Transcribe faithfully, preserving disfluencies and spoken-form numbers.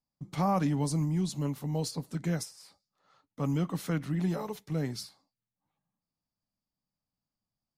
The party was an amusement for most of the guests, but Mirko felt really out of place.